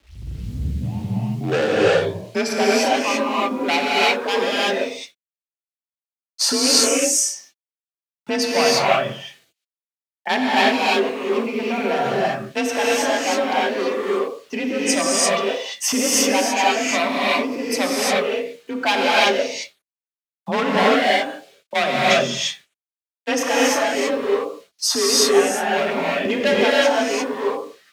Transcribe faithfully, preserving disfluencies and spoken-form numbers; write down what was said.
Choose this point and add indicator lamp. This connection to three-pin socket, series connection from three-pin socket to connect holder point. This connection to switch and neutral connection to